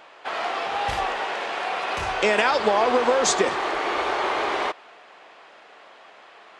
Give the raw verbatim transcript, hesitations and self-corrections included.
And Outlaw reversed it.